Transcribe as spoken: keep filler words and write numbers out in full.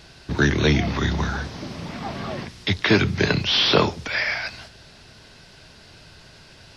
Relieved we were. It could have been so bad.